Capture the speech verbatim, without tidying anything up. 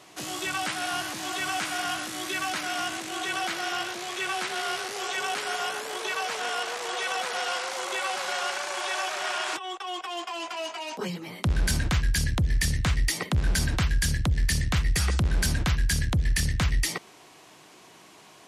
Wait a minute.